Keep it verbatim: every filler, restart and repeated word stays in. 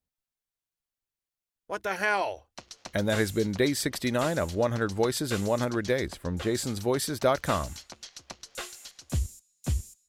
What the hell? And that has been day sixty-nine of one hundred Voices in one hundred Days from jasons voices dot com.